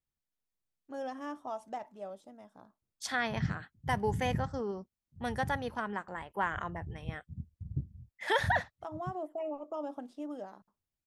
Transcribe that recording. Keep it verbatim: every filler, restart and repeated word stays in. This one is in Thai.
มือละห้าคอร์สแบบเดียวใช่ไหมคะใช่ค่ะแต่บุฟเฟ่ต์ก็คือมันก็จะมีความหลากหลายกว่าเอาแบบไหนอะ ต้องว่าบุฟเฟ่ต์เพราะว่าตองเป็นคนขี้เบื่อ